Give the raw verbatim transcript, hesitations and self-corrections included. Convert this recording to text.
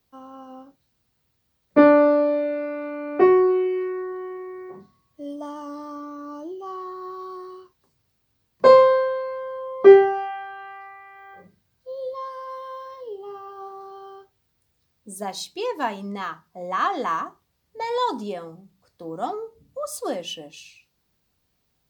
Zaśpiewaj na la-la melodię, którą usłyszysz.